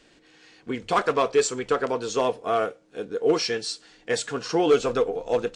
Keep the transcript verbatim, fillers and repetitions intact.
We talked about this when we talk about dissolve uh, the oceans as controllers of the of the